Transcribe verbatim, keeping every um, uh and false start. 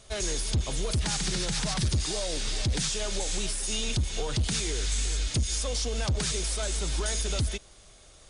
Of what's happening across the globe and share what we see or hear. Social networking sites have granted us the